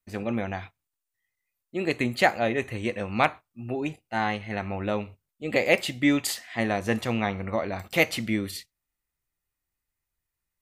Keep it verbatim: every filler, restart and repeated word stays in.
giống con mèo nào. Những cái tình trạng ấy được thể hiện ở mắt, mũi, tai hay là màu lông. Những cái attributes hay là dân trong ngành còn gọi là cattributes.